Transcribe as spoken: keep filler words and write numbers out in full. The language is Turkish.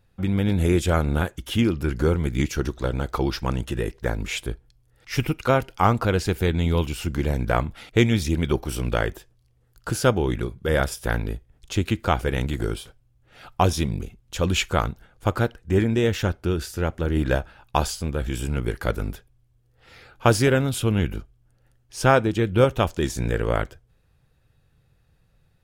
Binmenin heyecanına iki yıldır görmediği çocuklarına kavuşmanınki de eklenmişti. Stuttgart-Ankara seferinin yolcusu Gülendam henüz yirmi dokuzundaydı. Kısa boylu, beyaz tenli, çekik kahverengi gözlü. Azimli, çalışkan fakat derinde yaşattığı ıstıraplarıyla aslında hüzünlü bir kadındı. Haziranın sonuydu. Sadece dört hafta izinleri vardı.